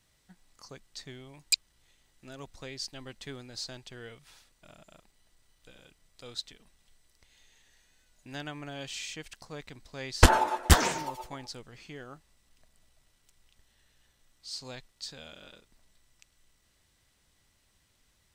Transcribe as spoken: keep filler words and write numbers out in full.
click two, and that'll place number two in the center of uh, the, those two. And then I'm going to shift click and place two more points over here. Select uh,